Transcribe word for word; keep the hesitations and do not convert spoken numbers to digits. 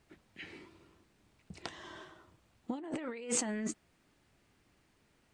One of the reasons